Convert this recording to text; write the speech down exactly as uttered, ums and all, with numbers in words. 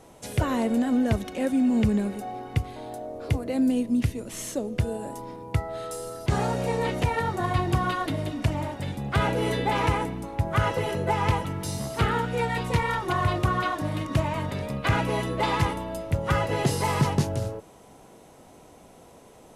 Five, and I've loved every moment of it. Oh, that made me feel so good. How can I tell my mom and dad I've been bad, I've been bad? How can I tell my mom and dad I've been bad, I've been bad?